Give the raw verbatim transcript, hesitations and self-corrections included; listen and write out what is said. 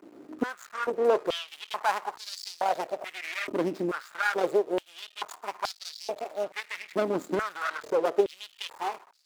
Todos foram colocando. A gente não está recuperando essa imagem aqui para a gente mostrar, mas eu vou explicar para a gente enquanto a gente vai mostrando, olha só, o atendimento que é feito.